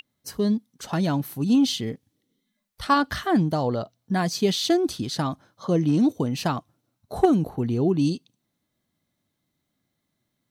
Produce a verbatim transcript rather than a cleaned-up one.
村传扬福音时，他看到了那些身体上和灵魂上困苦流离、